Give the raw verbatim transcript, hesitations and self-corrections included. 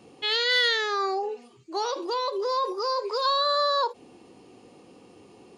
Go, go, go, go, go.